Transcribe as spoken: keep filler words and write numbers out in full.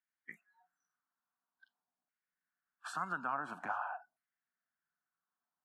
Sons and daughters of God.